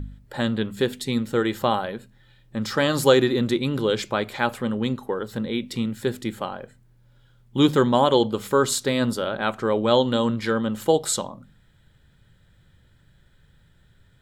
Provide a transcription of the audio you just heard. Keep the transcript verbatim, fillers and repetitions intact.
penned in fifteen thirty-five, and translated into English by Catherine Winkworth in eighteen fifty-five. Luther modeled the first stanza after a well-known German folk song.